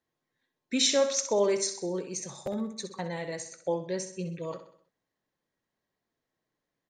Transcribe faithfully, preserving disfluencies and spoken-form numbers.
Bishop's College School is home to Canada's oldest indoor